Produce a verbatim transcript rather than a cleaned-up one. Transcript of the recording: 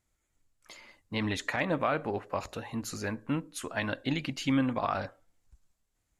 Nämlich keine Wahlbeobachter hinzusenden zu einer illegitimen Wahl.